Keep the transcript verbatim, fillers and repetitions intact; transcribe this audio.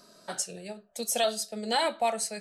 Я тут сразу вспоминаю пару своих